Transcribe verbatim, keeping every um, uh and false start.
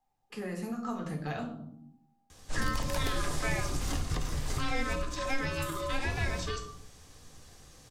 그렇게 생각하면 될까요?